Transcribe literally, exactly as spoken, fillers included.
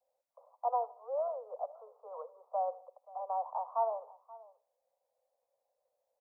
And I really appreciate what you said, and I, I haven't